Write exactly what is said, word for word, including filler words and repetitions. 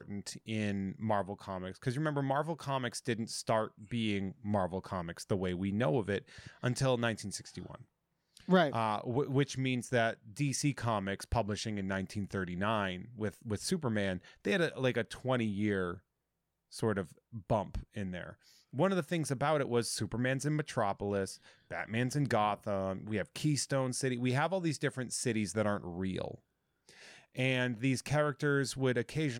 in Marvel Comics, because remember, Marvel Comics didn't start being Marvel Comics the way we know of it until nineteen sixty-one. Right. Uh, w- which means that D C Comics publishing in nineteen thirty-nine with, with Superman, they had a, like a twenty year sort of bump in there. One of the things about it was Superman's in Metropolis, Batman's in Gotham, we have Keystone City, we have all these different cities that aren't real. And these characters would occasionally